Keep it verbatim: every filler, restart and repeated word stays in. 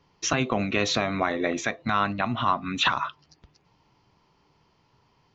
西貢嘅上圍嚟食晏飲下午茶